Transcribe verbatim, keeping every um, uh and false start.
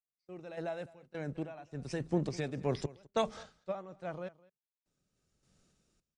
sur de la isla de Fuerteventura, a la ciento seis punto siete y por supuesto todas nuestras redes